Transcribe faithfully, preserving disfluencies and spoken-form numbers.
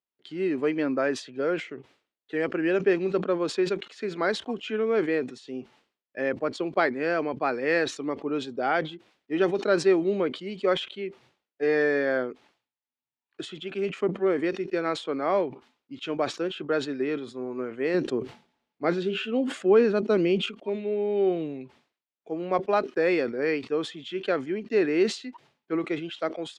Aqui, vou emendar esse gancho, que a minha primeira pergunta para vocês é o que que vocês mais curtiram no evento, assim. Eh, pode ser um painel, uma palestra, uma curiosidade. Eu já vou trazer uma aqui que eu acho que, eh, eu senti que a gente foi para um evento internacional e tinham bastante brasileiros no no evento, mas a gente não foi exatamente como como uma plateia, né, então eu senti que havia um interesse pelo que a gente está